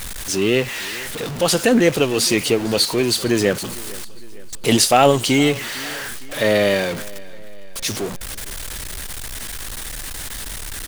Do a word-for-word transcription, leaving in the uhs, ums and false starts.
fazer. Eu posso até ler para você aqui algumas coisas, por exemplo. Eles falam que é, tipo